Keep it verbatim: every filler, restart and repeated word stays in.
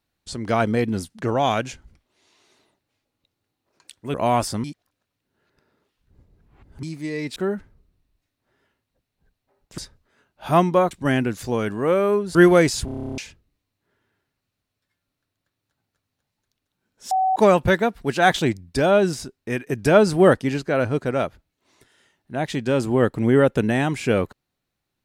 some guy made in his garage. Look awesome. E V H Humbuck branded Floyd Rose. Three-way switch. Coil pickup, which actually does it. It does work. You just got to hook it up. It actually does work. When we were at the NAMM show,